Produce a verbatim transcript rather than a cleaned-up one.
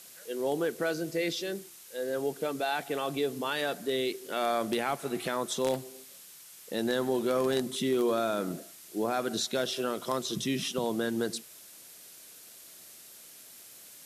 enrollment presentation, and then we'll come back and I'll give my update uh, on behalf of the council, and then we'll go into, um, we'll have a discussion on constitutional amendments.